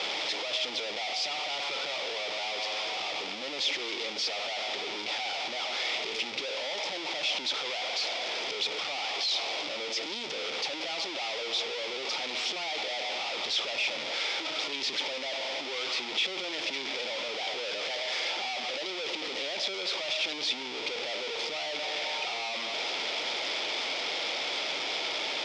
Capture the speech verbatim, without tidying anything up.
These questions are about South Africa or about uh, the ministry in South Africa that we have. Now, if you get all ten questions correct, there's a prize. And it's either ten thousand dollars or a little tiny flag at our discretion. Please explain that word to your children if you they don't know that word, okay? Um, but anyway, if you can answer those questions, you will get that little flag.